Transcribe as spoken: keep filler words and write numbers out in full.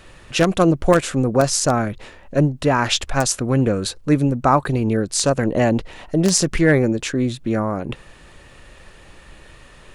jumped on the porch from the west side, and dashed past the windows, leaving the balcony near its southern end and disappearing in the trees beyond.